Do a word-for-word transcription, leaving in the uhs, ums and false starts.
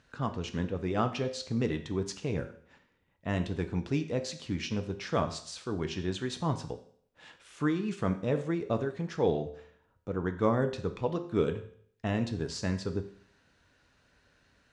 accomplishment of the objects committed to its care, and to the complete execution of the trusts for which it is responsible, free from every other control but a regard to the public good and to the sense of the